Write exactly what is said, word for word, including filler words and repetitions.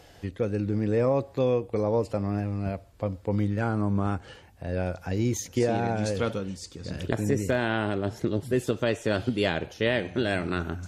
Addirittura del duemilaotto, quella volta non era a Pomigliano ma era a Ischia. Sì, registrato ad Ischia. Sì. La quindi... stessa, la, lo stesso festival di Arci, eh? Quella era una...